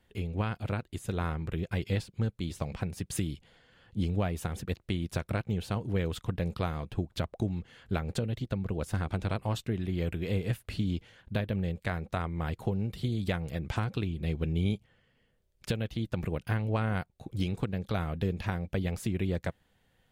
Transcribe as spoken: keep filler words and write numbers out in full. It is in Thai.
เองว่ารัฐอิสลามหรือ ไอ เอส เมื่อปี สองพันสิบสี่หญิงวัยสามสิบเอ็ดปีจากรัฐนิวเซาท์เวลส์คนดังกล่าวถูกจับกุมหลังเจ้าหน้าที่ตำรวจสหพันธรัฐออสเตรเลียหรือ เอ เอฟ พี ได้ดำเนินการตามหมายค้นที่ยังแอนพาร์คลีในวันนี้เจ้าหน้าที่ตำรวจอ้างว่าหญิงคนดังกล่าวเดินทางไปยังซีเรียกับ